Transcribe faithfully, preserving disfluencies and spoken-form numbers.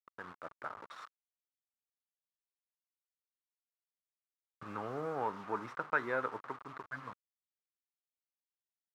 empatados. No, volviste a fallar otro punto menos.